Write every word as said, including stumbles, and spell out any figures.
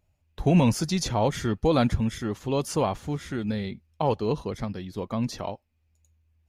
图蒙斯基桥是波兰城市弗罗茨瓦夫市内奥德河上的一座钢桥。